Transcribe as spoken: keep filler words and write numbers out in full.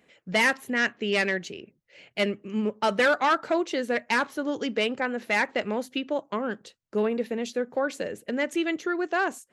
That's not the energy. And uh, there are coaches that absolutely bank on the fact that most people aren't going to finish their courses. And that's even true with us.